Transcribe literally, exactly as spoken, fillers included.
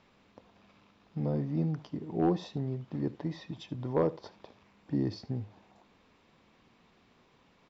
новинки осени две тысячи двадцать песни